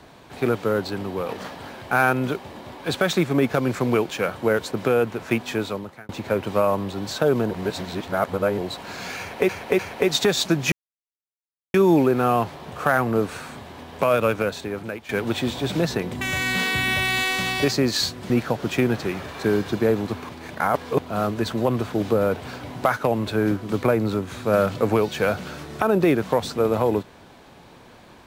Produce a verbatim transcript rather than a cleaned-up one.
killer birds in the world. And especially for me coming from Wiltshire, where it's the bird that features on the county coat of arms and so many businesses out with ales. It, it, it's just the jewel in our crown of biodiversity of nature, which is just missing. This is a unique opportunity to, to be able to put out um, this wonderful bird back onto the plains of, uh, of Wiltshire, and indeed across the, the whole of